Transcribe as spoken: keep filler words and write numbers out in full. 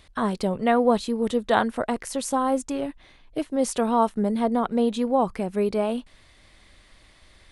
I don't know what you would have done for exercise, dear, if Mister Hoffman had not made you walk every day.